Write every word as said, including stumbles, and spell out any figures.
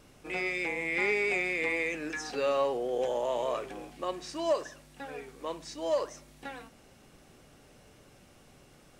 نيل زواج ممصوص ممصوص